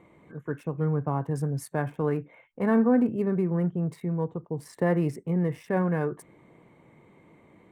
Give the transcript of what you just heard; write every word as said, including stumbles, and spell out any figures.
for children with autism especially, and I'm going to even be linking to multiple studies in the show notes